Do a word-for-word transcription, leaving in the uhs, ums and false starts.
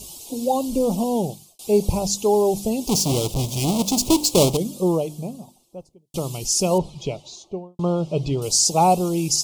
Wonder Home, a pastoral fantasy R P G, which is kickstarting right now. That's going to star myself, Jeff Stormer, Adira Slattery,